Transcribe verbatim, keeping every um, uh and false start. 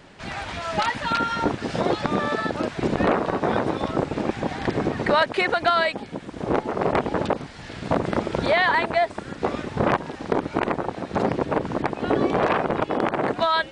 Come on, keep on going. Yeah, Angus. Come on.